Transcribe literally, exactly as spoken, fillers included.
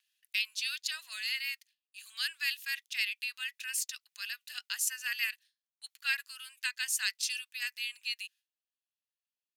एनजीओच्या वळेरेंत human welfare charitable trust उपलब्ध आसा जाल्यार उपकार करून ताका सातशे रुपया देणगी दी.